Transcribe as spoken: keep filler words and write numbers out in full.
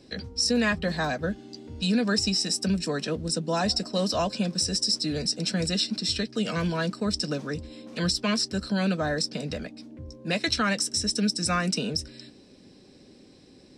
Soon after, however, the University System of Georgia was obliged to close all campuses to students and transition to strictly online course delivery in response to the coronavirus pandemic. Mechatronics systems design teams